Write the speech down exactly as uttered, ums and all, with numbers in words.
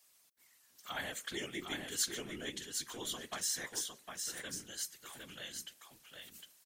I have clearly been discriminated because of my sex, the feminist complained.